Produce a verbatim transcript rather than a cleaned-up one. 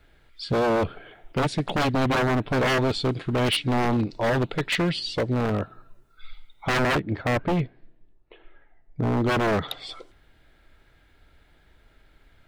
So basically, maybe I want to put all this information on all the pictures, so I'm going to highlight and copy. Then I'm going to